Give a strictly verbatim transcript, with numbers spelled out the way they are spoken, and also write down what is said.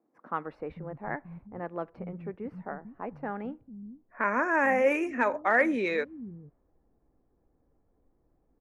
conversation with her, and I'd love to introduce her. Hi, Toni. Hi, how are you?